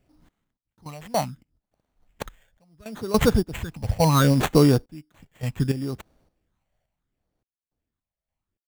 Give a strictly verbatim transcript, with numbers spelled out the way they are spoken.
כל הזמן. כמובן שלא צריך להתעסק בכל רעיון סטואי עתיק כדי להיות